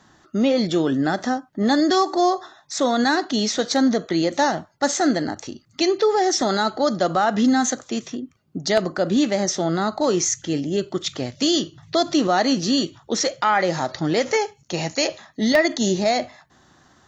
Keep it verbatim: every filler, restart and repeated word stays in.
Mail जोल न था। नंदो को सोना की स्वच्छंद प्रियता पसंद न थी, किंतु वह सोना को दबा भी ना सकती थी। जब कभी वह सोना को इसके लिए कुछ कहती तो तिवारी जी उसे आड़े हाथों लेते, कहते लड़की है